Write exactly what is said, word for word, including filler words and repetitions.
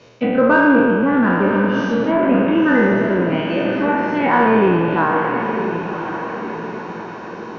È probabile che Jan abbia conosciuto Terry prima delle scuole medie, forse alle elementari.